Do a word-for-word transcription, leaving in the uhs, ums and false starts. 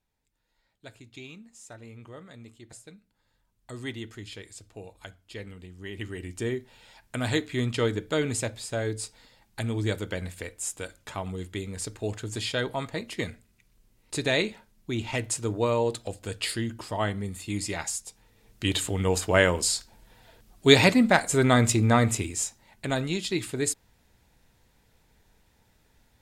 Lucky Jean, Sally Ingram and Nikki Preston, I really appreciate the support. I genuinely really, really do. And I hope you enjoy the bonus episodes and all the other benefits that come with being a supporter of the show on Patreon. Today, we head to the world of the true crime enthusiast, beautiful North Wales. We are heading back to the nineteen nineties, and unusually for this